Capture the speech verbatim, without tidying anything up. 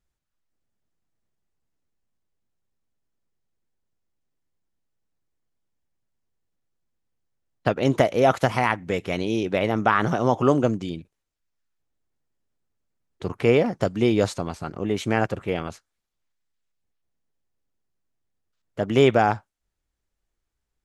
طب انت ايه اكتر حاجه عجباك؟ يعني ايه بعيدا بقى عن هم كلهم جامدين؟ تركيا؟ طب ليه يا اسطى؟ مثلا قول لي اشمعنى تركيا مثلا. طب ليه بقى؟